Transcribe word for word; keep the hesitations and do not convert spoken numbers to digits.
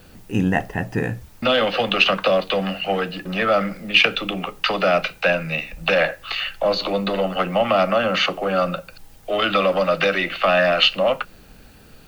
illethető. Nagyon fontosnak tartom, hogy nyilván mi se tudunk csodát tenni, de azt gondolom, hogy ma már nagyon sok olyan oldala van a derékfájásnak,